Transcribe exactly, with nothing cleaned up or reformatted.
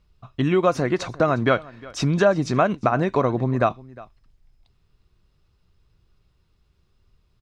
인류가 살기 적당한 별, 짐작이지만 많을 거라고 봅니다.